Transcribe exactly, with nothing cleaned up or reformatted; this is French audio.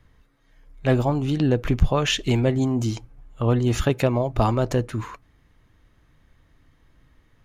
La grande ville la plus proche est Malindi, reliée fréquemment par matatu.